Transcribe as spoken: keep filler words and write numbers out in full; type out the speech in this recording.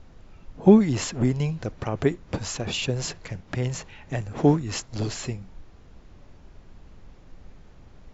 Who is winning the public perceptions campaigns and who is losing?